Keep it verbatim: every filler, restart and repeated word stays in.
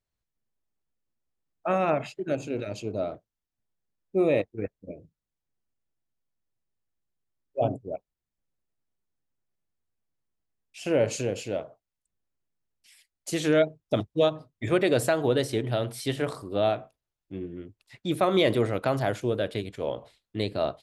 啊，是的，是的，是的，对对对，这样子，是是是。其实怎么说？你说这个三国的行程，其实和嗯，一方面就是刚才说的这种那个